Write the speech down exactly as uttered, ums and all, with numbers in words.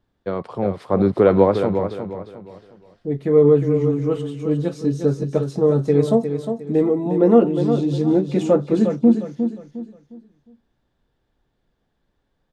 Et après, on fera d'autres collaborations. Ok, ouais, ouais, je, je- je vois ce que tu veux dire, c'est c'est assez pertinent et intéressant. Mais mo- mo- maintenant, j'ai j'ai une autre question à te poser, du coup.